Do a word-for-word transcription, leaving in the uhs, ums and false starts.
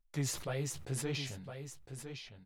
Displaced position. Displaced position.